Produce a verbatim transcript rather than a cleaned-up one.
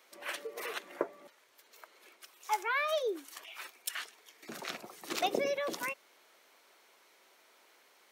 Alright. Make sure you don't break.